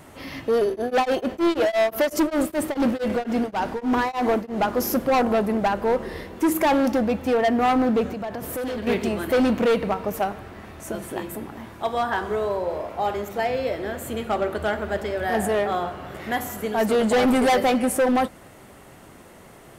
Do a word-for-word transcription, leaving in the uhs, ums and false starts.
लाई यति festival जस्तै celebrate गरिदिनु भएको, माया गरिदिनु भएको, सपोर्ट गरिदिनु भएको, त्यस कारणले त्यो व्यक्ति एउटा नर्मल व्यक्तिबाट सेलिब्रिटी सेलिब्रेट भएको छ जस्तो लाग्छ मलाई। अब हाम्रो ऑडियन्सलाई हैन सिने खबरको तर्फबाट एउटा मेसेज दिनु। हजुर जयन्तीलाई थ्यांक यू सो मच।